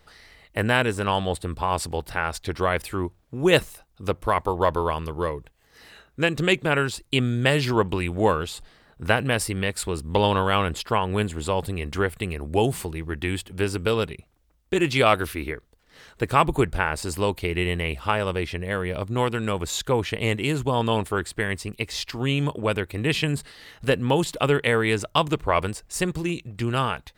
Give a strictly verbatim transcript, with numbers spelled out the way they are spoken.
And that is an almost impossible task to drive through with the proper rubber on the road. Then, to make matters immeasurably worse, that messy mix was blown around in strong winds, resulting in drifting and woefully reduced visibility. Bit of geography here. The Cobequid Pass is located in a high-elevation area of northern Nova Scotia and is well known for experiencing extreme weather conditions that most other areas of the province simply do not.